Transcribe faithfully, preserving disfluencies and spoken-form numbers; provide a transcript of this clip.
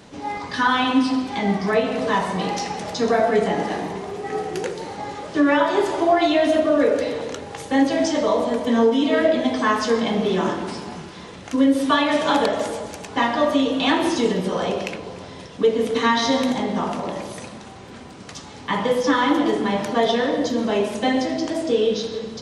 kind, and bright classmate to represent them. Throughout his four years at Baruch, Spencer Tibbles has been a leader in the classroom and beyond, who inspires others, faculty and students alike, with his passion and thoughtfulness. At this time, it is my pleasure to invite Spencer to the stage